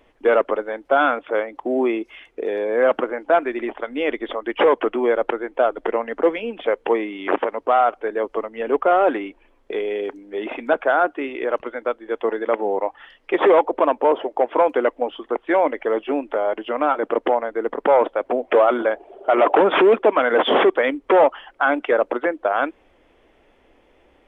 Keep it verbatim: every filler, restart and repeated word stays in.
le rappresentanze in cui eh, i rappresentanti degli stranieri, che sono diciotto, due rappresentanti per ogni provincia, poi fanno parte le autonomie locali, e, e i sindacati e i rappresentanti dei datori di lavoro, che si occupano un po' su un confronto e la consultazione che la giunta regionale propone delle proposte appunto al, alla consulta, ma nello stesso tempo anche ai rappresentanti